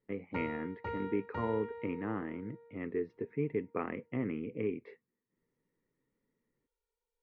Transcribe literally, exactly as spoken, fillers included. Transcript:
A hand can be called a nine and is defeated by any eight.